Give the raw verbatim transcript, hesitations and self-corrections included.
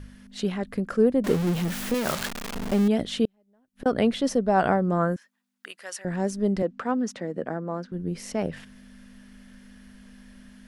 She had concluded that he had failed, and yet she had not felt anxious about Armand because her husband had promised her that Armand would be safe.